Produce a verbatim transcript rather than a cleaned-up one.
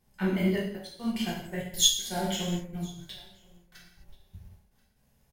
Am Ende der Zungenscheibe, welches Schicksal Joey genommen hat.